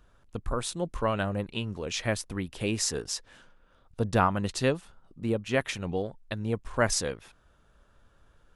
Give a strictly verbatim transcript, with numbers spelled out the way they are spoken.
The personal pronoun in English has three cases: the dominative, the objectionable, and the oppressive.